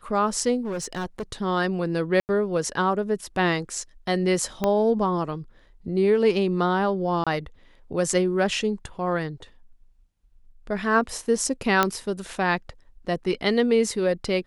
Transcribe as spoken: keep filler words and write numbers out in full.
Crossing was at the time when the river was out of its banks, and this whole bottom, nearly a mile wide, was a rushing torrent. Perhaps this accounts for the fact that the enemies who had taken